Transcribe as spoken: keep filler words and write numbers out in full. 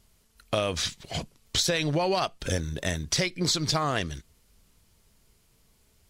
of saying, whoa up, and, and taking some time. And